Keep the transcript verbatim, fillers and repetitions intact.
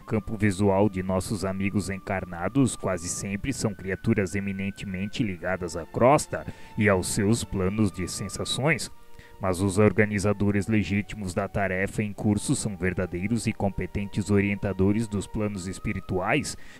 O campo visual de nossos amigos encarnados quase sempre são criaturas eminentemente ligadas à crosta e aos seus planos de sensações, mas os organizadores legítimos da tarefa em curso são verdadeiros e competentes orientadores dos planos espirituais